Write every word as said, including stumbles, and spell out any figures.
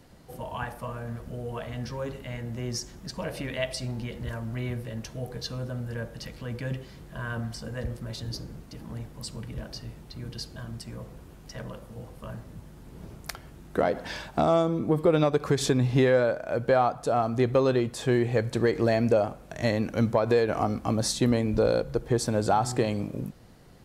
For iPhone or Android, and there's there's quite a few apps you can get now. Rev and Talk are two of them that are particularly good. Um, so that information is definitely possible to get out to to your um, to your tablet or phone. Great. Um, we've got another question here about um, the ability to have direct Lambda, and, and by that I'm, I'm assuming the the person is asking